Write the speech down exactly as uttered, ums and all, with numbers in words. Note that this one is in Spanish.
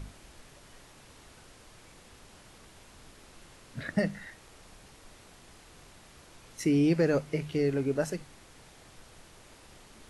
Sí, pero es que lo que pasa es